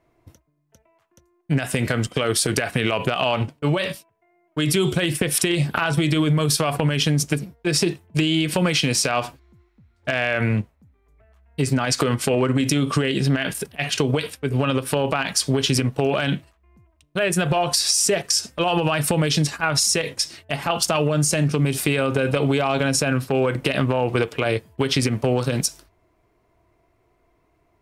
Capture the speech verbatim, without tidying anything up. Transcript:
Nothing comes close, so definitely lob that on. The width, we do play fifty, as we do with most of our formations. The, the, the formation itself um, is nice going forward. We do create some extra width with one of the fullbacks, which is important. Players in the box, six. A lot of my formations have six. It helps that one central midfielder that we are going to send forward get involved with a play, which is important.